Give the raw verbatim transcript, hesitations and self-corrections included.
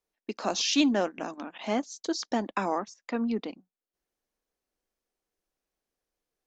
because she no longer has to spend hours commuting.